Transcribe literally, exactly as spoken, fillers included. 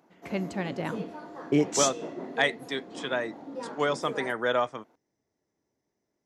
couldn't turn it down. It's well, I do. Should I spoil something I read off of